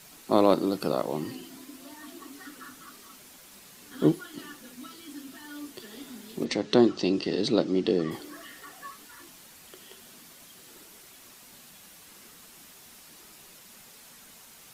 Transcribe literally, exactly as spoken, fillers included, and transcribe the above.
I like the look of that one. Oop. Which I don't think it is let me do.